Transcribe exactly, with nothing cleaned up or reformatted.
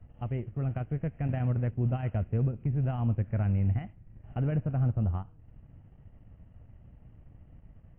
අපේ ශ්‍රී ලංකා ක්‍රිකට් කණ්ඩායමට දැක්වූ දායකත්වය ඔබ කිසිදා අමතක කරන්නේ නැහැ. අද වැඩසටහන සඳහා